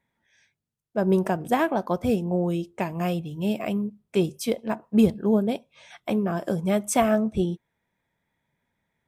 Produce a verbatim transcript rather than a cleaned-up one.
Và mình cảm giác là có thể ngồi cả ngày để nghe anh kể chuyện lặn biển luôn ấy. Anh nói ở Nha Trang thì